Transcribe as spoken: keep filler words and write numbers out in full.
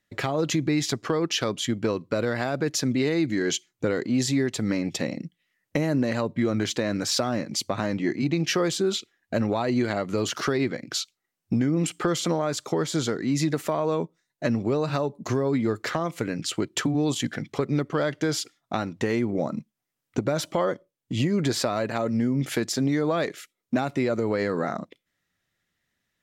Ecology-based approach helps you build better habits and behaviors that are easier to maintain. And they help you understand the science behind your eating choices and why you have those cravings. Noom's personalized courses are easy to follow and will help grow your confidence with tools you can put into practice on day one. The best part? You decide how Noom fits into your life, not the other way around.